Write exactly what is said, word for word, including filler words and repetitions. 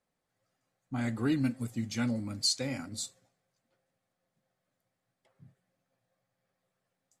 My agreement with you gentlemen stands.